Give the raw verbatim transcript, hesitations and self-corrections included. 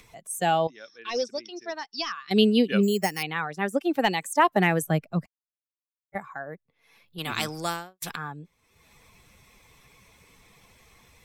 So yep, I was looking for that. Yeah. I mean, you, yep. you need that nine hours. And I was looking for the next step and I was like, okay, your heart, you know, mm-hmm. I love, um,